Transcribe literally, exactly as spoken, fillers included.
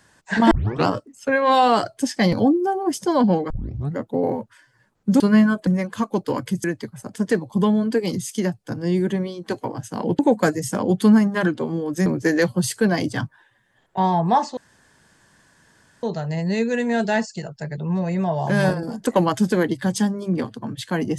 まあ、それは確かに女の人の方が、なんかこう、大人になって全然過去とは削るっていうかさ、例えば子供の時に好きだったぬいぐるみとかはさ、男かでさ、大人になるともう全部全然欲しくないじゃん。ああ、まあそう、そうだね。ぬいぐるみは大好きだったけど、もう今はあんまり。うん。とか、まあ、例えばリカちゃん人形とかもしかりです